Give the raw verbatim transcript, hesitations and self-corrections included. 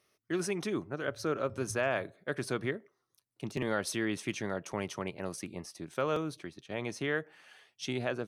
You're listening to another episode of The Zag. Eric Tosob here, continuing our series featuring our twenty twenty N L C Institute Fellows. Teresa Chang is here. She has a